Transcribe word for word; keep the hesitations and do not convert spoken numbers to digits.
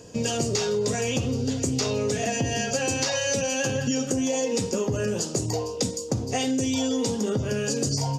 Love will reign forever. You created the world and the universe.